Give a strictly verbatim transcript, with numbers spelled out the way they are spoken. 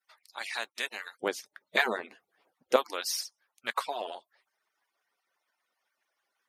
I had dinner with Aaron, Douglas, Nicole,